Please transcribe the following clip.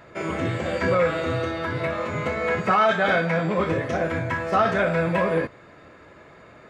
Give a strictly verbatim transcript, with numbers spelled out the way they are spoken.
साजन मोरे घर साजन मोरे